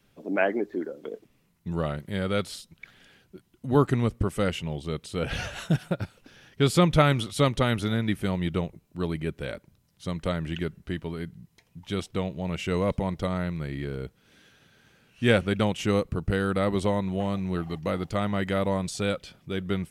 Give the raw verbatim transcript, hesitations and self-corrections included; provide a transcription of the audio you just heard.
the magnitude of it. Right. Yeah, that's working with professionals. That's uh, because sometimes, sometimes in indie film you don't really get that. Sometimes you get people that just don't want to show up on time. They, uh, yeah, they don't show up prepared. I was on one where the, by the time I got on set, they'd been